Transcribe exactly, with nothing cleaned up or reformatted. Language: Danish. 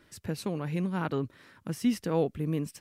personer henrettet, og sidste år blev mindst